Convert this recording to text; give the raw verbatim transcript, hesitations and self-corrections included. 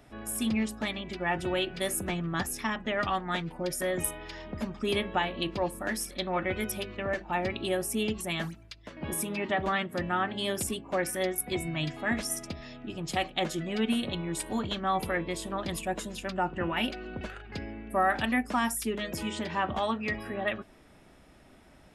Seniors planning to graduate this May must have their online courses completed by April first in order to take the required E O C exam. The senior deadline for non-E O C courses is May first. You can check Edgenuity in your school email for additional instructions from Doctor White. For our underclass students, you should have all of your credit